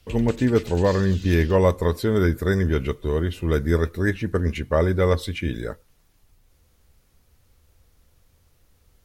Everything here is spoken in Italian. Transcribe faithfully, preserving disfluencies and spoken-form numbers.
Il locomotive trovarono impiego alla trazione dei treni viaggiatori sulle direttrici principali della Sicilia.